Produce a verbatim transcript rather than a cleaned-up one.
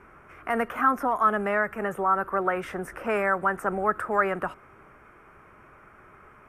And the Council on American Islamic Relations, CAIR, wants a moratorium to